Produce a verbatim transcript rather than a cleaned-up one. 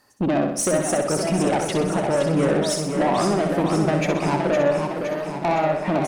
you know, sales cycles can be up to a couple of years long. And I think in venture capital, our kind of